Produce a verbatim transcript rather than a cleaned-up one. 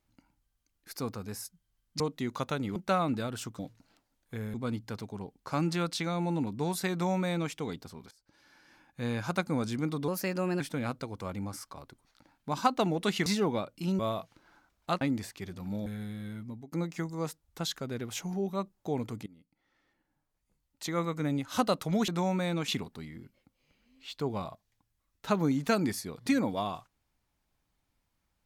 ふつおたです。っていう方にインターンである職を、えー、奪いに行ったところ、漢字は違うものの同姓同名の人がいたそうです。えー、畑君は自分と同姓同名の人に会ったことはありますかということで、まあ、畑元博次女がインはあないんですけれども、えーまあ、僕の記憶が確かであれば小学校の時に違う学年に畑智弘同名のヒロという人が多分いたんですよ。っていうのは